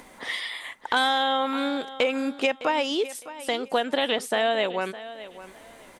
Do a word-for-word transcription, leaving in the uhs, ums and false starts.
Am, ¿en qué país se encuentra el estadio de Wembley?